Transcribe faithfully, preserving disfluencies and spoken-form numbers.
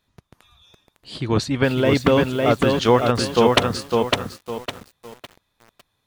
He was even labelled as the Jordan Stopper.